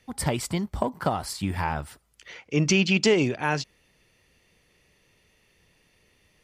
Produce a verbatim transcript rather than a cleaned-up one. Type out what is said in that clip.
taste in podcasts you have. Indeed you do, as